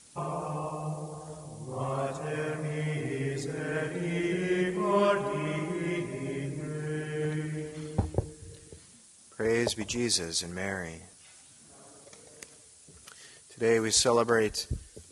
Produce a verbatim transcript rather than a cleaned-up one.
Mater misericordiae. Praise be Jesus and Mary. Today we celebrate